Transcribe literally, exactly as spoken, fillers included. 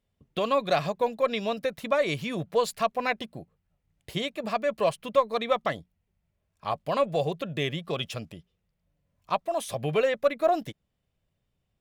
ନୂତନ ଗ୍ରାହକଙ୍କ ନିମନ୍ତେ ଥିବା ଏହି ଉପସ୍ଥାପନାଟିକୁ ଠିକ୍ ଭାବେ ପ୍ରସ୍ତୁତ କରିବା ପାଇଁ ଆପଣ ବହୁତ ଡେରି କରିଛନ୍ତି। ଆପଣ ସବୁବେଳେ ଏପରି କରନ୍ତି।